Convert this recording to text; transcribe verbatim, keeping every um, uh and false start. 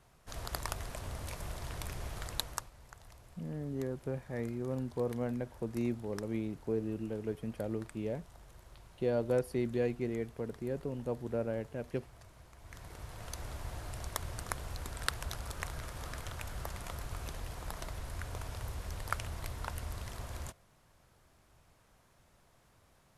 ये तो है, इवन गवर्नमेंट ने खुद ही बोला भी, कोई रूल रेगुलेशन चालू किया है कि अगर सीबीआई की रेड पड़ती है तो उनका पूरा राइट है आपके